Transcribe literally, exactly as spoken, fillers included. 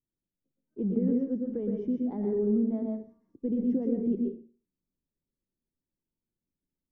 It deals with friendship and loneliness, spirituality,